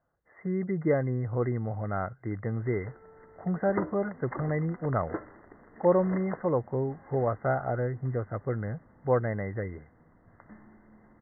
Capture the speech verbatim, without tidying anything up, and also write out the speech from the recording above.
सि बिगियानि हरि महना लिरदों जे खुंसारिफोर जोबखांनायनि उनाव करमनि सल'खौ हौवासा आरो हिनजावसाफोरनो बरनायनाय जायो।